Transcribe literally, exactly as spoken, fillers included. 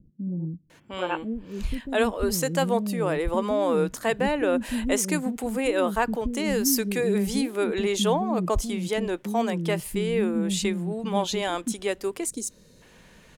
Mmh. Voilà. Alors, euh, cette aventure, elle est vraiment euh, très belle. Est-ce que vous pouvez euh, raconter ce que vivent les gens euh, quand ils viennent prendre un café euh, chez vous, manger un petit gâteau? Qu'est-ce qui se